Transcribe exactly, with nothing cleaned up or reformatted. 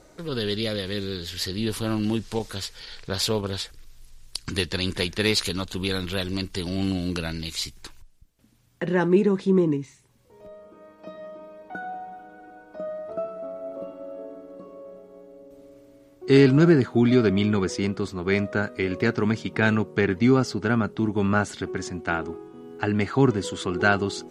Algo debería de haber sucedido, fueron muy pocas las obras de treinta y tres que no tuvieran realmente un, un gran éxito. Ramiro Jiménez. El nueve de julio de mil novecientos noventa, el teatro mexicano perdió a su dramaturgo más representado, al mejor de sus soldados,